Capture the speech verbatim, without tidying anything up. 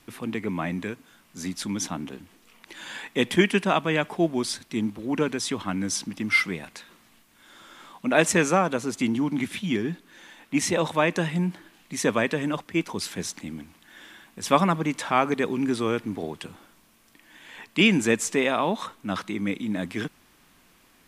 von der Gemeinde, sie zu misshandeln. Er tötete aber Jakobus, den Bruder des Johannes, mit dem Schwert. Und als er sah, dass es den Juden gefiel, ließ er, auch weiterhin, ließ er weiterhin auch Petrus festnehmen. Es waren aber die Tage der ungesäuerten Brote. Den setzte er auch, nachdem er ihn ergriff,